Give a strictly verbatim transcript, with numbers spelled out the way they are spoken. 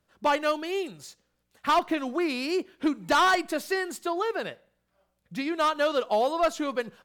By no means. How can we who died to sin still live in it? Do you not know that all of us who have been